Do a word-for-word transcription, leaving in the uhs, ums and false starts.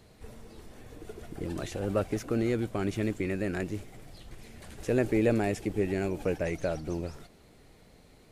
ये माशाल्लाह। बाकी इसको नहीं अभी पानी शानी पीने देना जी। चलें पी लें, मैं इसकी फिर जो है ना वो पलटाई कर दूँगा।